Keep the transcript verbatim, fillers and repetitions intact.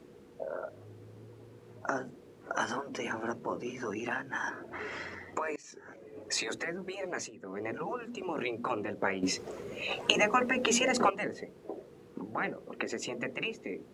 ¿A, a dónde habrá podido ir Ana? Pues, si usted hubiera nacido en el último rincón del país y de golpe quisiera esconderse, bueno, porque se siente triste